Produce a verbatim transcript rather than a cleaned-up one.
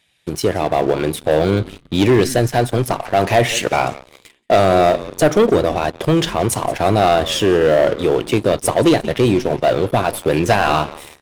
介绍吧，我们从一日三餐从早上开始吧。呃，在中国的话，通常早上呢是有这个早点的这一种文化存在啊。